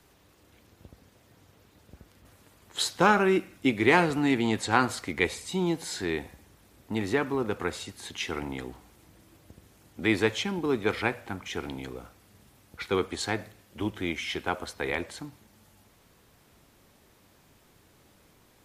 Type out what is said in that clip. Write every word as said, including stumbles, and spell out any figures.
В старой и грязной венецианской гостинице нельзя было допроситься чернил. Да и зачем было держать там чернила? Чтобы писать дутые счета постояльцам?